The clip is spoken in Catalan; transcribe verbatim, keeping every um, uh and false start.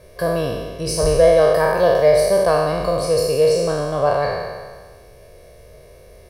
camí i se li veia el cap i la cresta talment com si estiguéssim en una barraca.